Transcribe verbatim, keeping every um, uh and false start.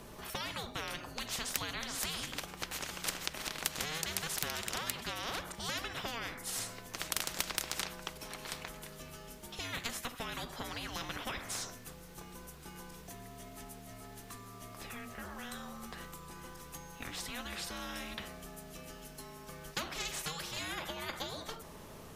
Final bag, which is letter Z. And in this bag I got eleven hearts. Here is the final pony, eleven hearts. Turn around. Here's the other side.